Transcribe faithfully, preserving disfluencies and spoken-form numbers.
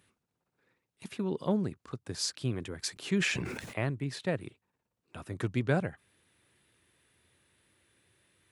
If you will only put this scheme into execution and be steady, nothing could be better.